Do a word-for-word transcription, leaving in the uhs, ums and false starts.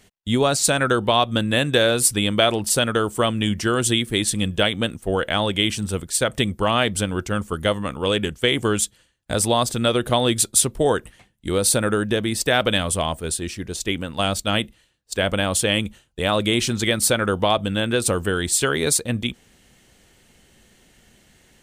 U S Senator Bob Menendez, the embattled senator from New Jersey, facing indictment for allegations of accepting bribes in return for government-related favors, has lost another colleague's support. U S Senator Debbie Stabenow's office issued a statement last night. Stabenow saying the allegations against Senator Bob Menendez are very serious and deep.